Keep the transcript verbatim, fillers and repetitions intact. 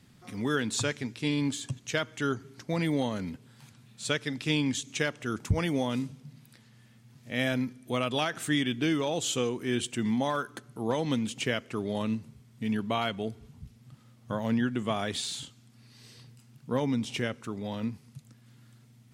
And we're in Second Kings chapter twenty-one. Second Kings chapter twenty-one. And what I'd like for you to do also is to mark Romans chapter one in your Bible or on your device. Romans chapter one.